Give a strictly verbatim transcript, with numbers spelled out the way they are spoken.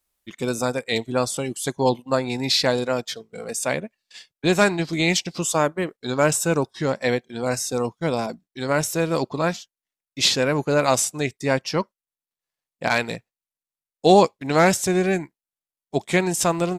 Ülkede zaten enflasyon yüksek olduğundan yeni iş yerleri açılmıyor vesaire. Bir de zaten nüfu, genç nüfus abi üniversiteler okuyor. Evet üniversiteler okuyor da abi. Üniversitelerde okunan işlere bu kadar aslında ihtiyaç yok. Yani o üniversitelerin okuyan insanların